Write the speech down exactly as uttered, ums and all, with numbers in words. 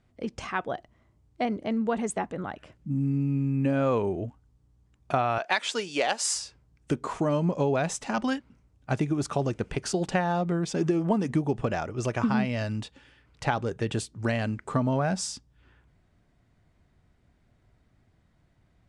a tablet. And and what has that been like? No. Uh, actually, yes. The Chrome O S tablet. I think it was called like the Pixel Tab or so. The one that Google put out. It was like a mm-hmm. high-end tablet that just ran Chrome O S.